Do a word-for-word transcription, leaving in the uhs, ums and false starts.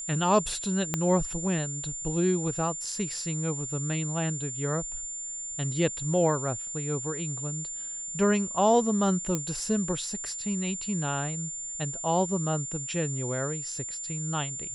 An obstinate north wind blew without ceasing over the mainland of Europe, and yet more roughly over England, during all the month of December sixteen eighty-nine and all the month of January sixteen ninety.